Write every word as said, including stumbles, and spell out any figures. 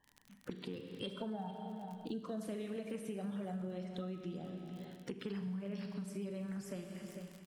Porque es como inconcebible que sigamos hablando de esto hoy día, de que las mujeres las consideren, no sé,